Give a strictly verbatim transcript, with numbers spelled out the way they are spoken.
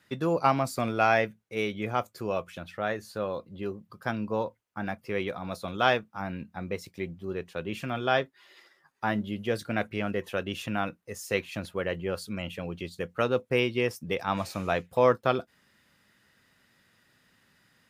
you do Amazon Live, uh, you have two options, right? So you can go and activate your Amazon Live and, and basically do the traditional live. And you're just going to appear on the traditional sections where I just mentioned, which is the product pages, the Amazon Live portal.